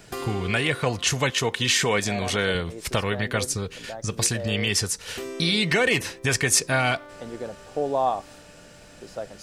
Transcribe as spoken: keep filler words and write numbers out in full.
Наехал чувачок, еще один, уже второй, мне кажется, за последний месяц, и говорит, дескать,